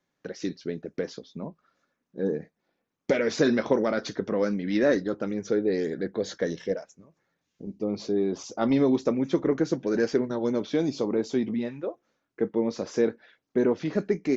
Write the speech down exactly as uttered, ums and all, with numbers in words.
trescientos veinte pesos, ¿no? Eh, pero es el mejor guarache que he probado en mi vida y yo también soy de, de cosas callejeras, ¿no? Entonces, a mí me gusta mucho, creo que eso podría ser una buena opción y sobre eso ir viendo qué podemos hacer. Pero fíjate que